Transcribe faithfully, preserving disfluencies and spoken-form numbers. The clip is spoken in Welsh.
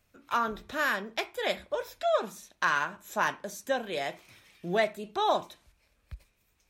Ond pan edrych wrth gwrs a phan ystyried wedi bod.